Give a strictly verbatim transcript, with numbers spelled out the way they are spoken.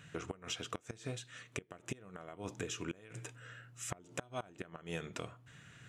Los buenos escoceses, que partieron a la voz de su laird, faltaba al llamamiento.